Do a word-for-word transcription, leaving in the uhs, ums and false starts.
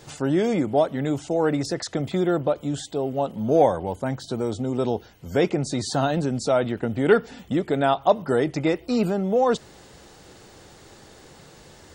For you, you bought your new four eighty-six computer, but you still want more. Well, thanks to those new little vacancy signs inside your computer, you can now upgrade to get even more.